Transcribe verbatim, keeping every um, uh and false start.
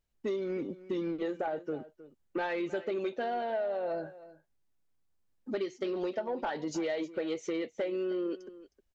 Sim, sim, exato. Mas eu tenho muita. Por isso, tenho muita vontade de ir aí conhecer. Tem.